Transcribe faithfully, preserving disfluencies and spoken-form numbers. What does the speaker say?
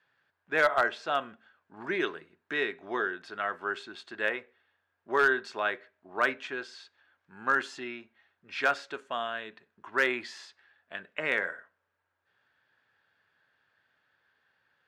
There are some really big words in our verses today. Words like righteous, mercy, justified, grace, and heir.